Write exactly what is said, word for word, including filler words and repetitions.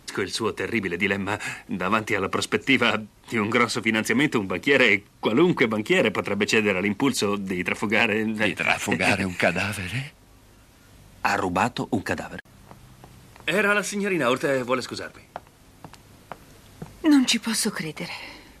Il suo terribile dilemma davanti alla prospettiva di un grosso finanziamento, un banchiere, qualunque banchiere, potrebbe cedere all'impulso di trafugare... Di trafugare un cadavere? Ha rubato un cadavere. Era la signorina Holt, vuole scusarmi. Non ci posso credere.